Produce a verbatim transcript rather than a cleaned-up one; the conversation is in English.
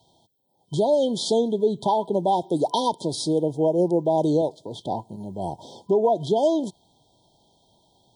James seemed to be talking about the opposite of what everybody else was talking about. But what James